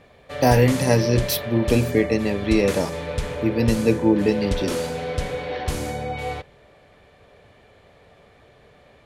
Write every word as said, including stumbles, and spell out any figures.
Talent has its brutal fate in every era, even in the golden ages.